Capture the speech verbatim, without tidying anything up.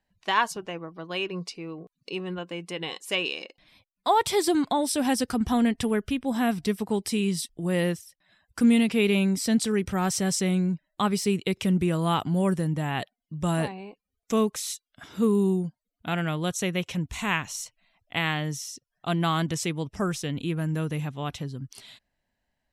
That's what they were relating to, even though they didn't say it. Autism also has a component to where people have difficulties with communicating, sensory processing. Obviously, it can be a lot more than that, but right. folks who, I don't know, let's say they can pass as a non-disabled person, even though they have autism.